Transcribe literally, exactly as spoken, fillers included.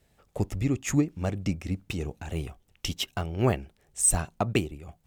Koth biro chwe mar digri piero ariyo tich ang'wen saa abiriyo